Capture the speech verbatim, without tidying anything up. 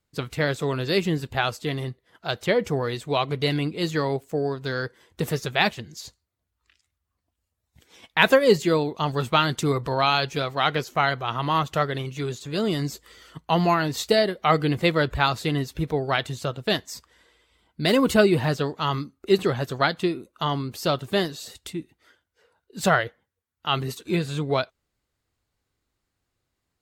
of terrorist organizations in Palestinian uh, territories while condemning Israel for their defensive actions. After Israel um, responded to a barrage of rockets fired by Hamas targeting Jewish civilians, Omar instead argued in favor of Palestinians' people's right to self-defense. Many will tell you has a um, Israel has a right to um, self-defense. To sorry, um, this, this is what